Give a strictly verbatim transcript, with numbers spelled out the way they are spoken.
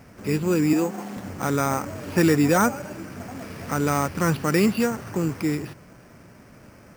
Eso debido a la celeridad, a la transparencia con que